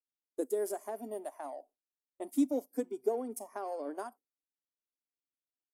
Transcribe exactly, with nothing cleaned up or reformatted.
that there's a heaven and a hell. And people could be going to hell or not